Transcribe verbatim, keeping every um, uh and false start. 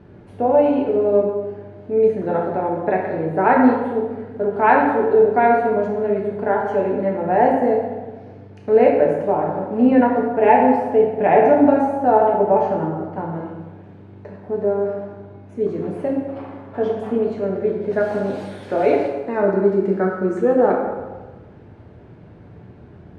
stoji, mislim da onako da vam prekrije zadnjicu, rukavicu možda mrvicu kraći, ali nema veze. Lepa je stvarno, nije onako pregusta i predžambasta, nego baš onako taman. Tako da, sviđa mi se. Kažem, snimit ću vam da vidite kako mi stoji. Evo da vidite kako izgleda.